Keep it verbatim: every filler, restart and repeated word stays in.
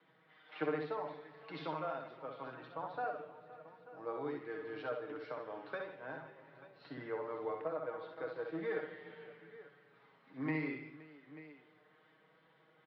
sur l'essence, qui sont là de façon indispensable. On l'a vu déjà dès le champ d'entrée, hein. Si on ne voit pas, ben on se casse la figure. Mais